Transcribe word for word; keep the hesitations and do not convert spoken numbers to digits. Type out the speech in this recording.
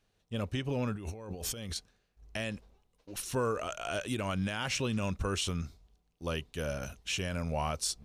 You know, people want to do horrible things. And for, uh, you know, a nationally known person like uh, Shannon Watts,